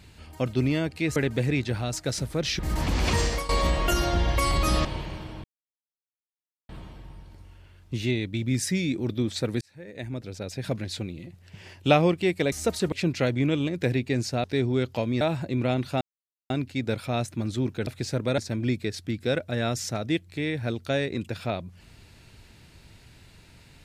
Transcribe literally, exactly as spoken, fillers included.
और दुनिया के बड़े बहरी जहाज का सफर शुरू। ये बीबीसी उर्दू सर्विस है। अहमद रजा से खबरें सुनिए। लाहौर के एक सबसे बड़ी ट्राइब्यूनल ने तहरीक इंसाफ हुए कौमी इमरान खान की दरखास्त मंजूर कर के सरबराह असेंबली के स्पीकर अयाज सादिक के हल्का इंतखाब